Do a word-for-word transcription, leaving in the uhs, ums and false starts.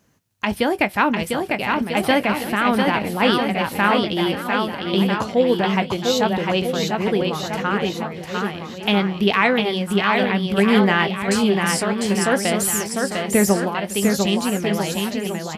I feel like I found myself. I feel like again. I found. I feel like I found that light, and I found a found a Nicole that had been shoved away for a really long time. And the irony is, the irony I'm bringing that, bringing that to surface. There's a lot of things changing in my life.